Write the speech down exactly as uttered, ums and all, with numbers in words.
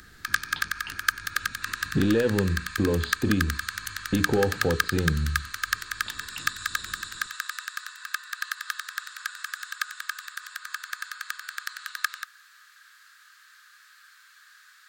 eleven plus three equal fourteen.